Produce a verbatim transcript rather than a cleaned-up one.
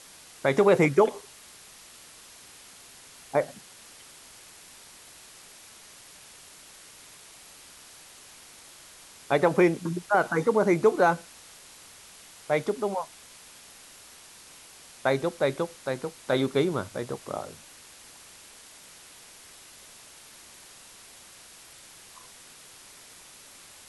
Vậy chúc cái Thiên Trúc. Đấy. Ở trong phim đó là Tay Trúc hay Thiên Trúc ra? Tay Trúc đúng không? Tay Trúc, Tay Trúc, Tay Trúc, Tay Du Ký mà, Tay Trúc rồi.